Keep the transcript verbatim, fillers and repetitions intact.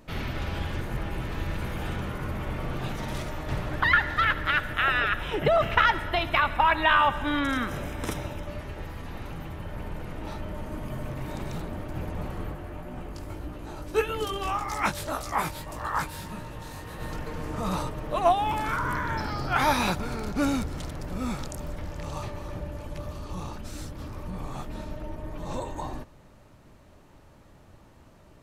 Du kannst nicht davonlaufen!